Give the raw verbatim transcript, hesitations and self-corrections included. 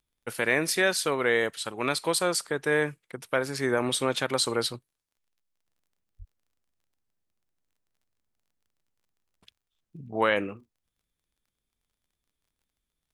preferencias sobre pues, algunas cosas. ¿Qué te, qué te parece si damos una charla sobre eso? Bueno,